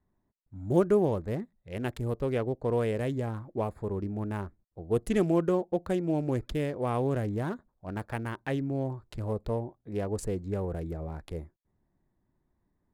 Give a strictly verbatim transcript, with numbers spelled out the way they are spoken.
Mũndũ wothe ena kĩhoto gĩa gũkorwo e raiya wa bũrũri mũna. Gũtirĩ mũndũ ũkaimwo mweke wa ũraiya ona kana aimwo kĩhoto gĩa gũcenjia ũraiya wake.